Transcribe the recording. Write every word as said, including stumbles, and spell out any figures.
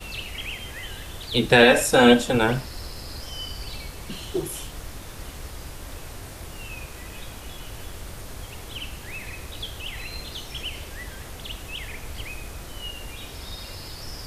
Interessante, né?